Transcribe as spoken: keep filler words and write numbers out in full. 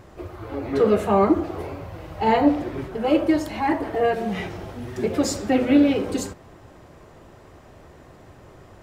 to the farm, and they just had, um, it was, they really just